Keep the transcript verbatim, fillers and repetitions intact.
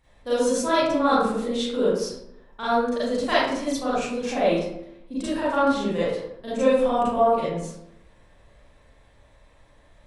There was a slight demand for finished goods, and as it affected his branch of the trade, he took advantage of it and drove hard bargains.